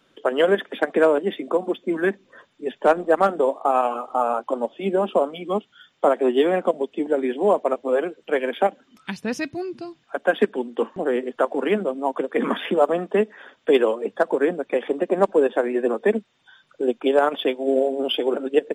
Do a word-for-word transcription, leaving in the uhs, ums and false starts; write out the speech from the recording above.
Españoles que se han quedado allí sin combustible y están llamando a, a conocidos o amigos para que le lleven el combustible a Lisboa para poder regresar. ¿Hasta ese punto? Hasta ese punto. Está ocurriendo, no creo que masivamente, pero está ocurriendo, que hay gente que no puede salir del hotel. Le quedan, según, según las noticias